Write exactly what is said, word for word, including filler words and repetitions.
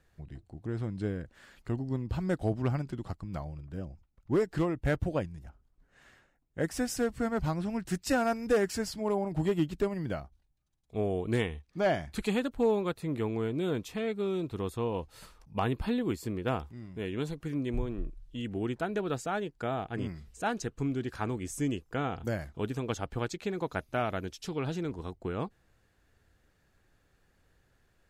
경우도 있고. 그래서 이제 결국은 판매 거부를 하는 때도 가끔 나오는데요. 왜 그럴 배포가 있느냐? 엑스에스에프엠의 방송을 듣지 않았는데 엑스에스몰에 오는 고객이 있기 때문입니다. 어, 네. 네. 특히 헤드폰 같은 경우에는 최근 들어서 많이 팔리고 있습니다. 음. 네, 유면상 피디님은 이 몰이 딴 데보다 싸니까, 아니, 음. 싼 제품들이 간혹 있으니까, 네. 어디선가 좌표가 찍히는 것 같다라는 추측을 하시는 것 같고요.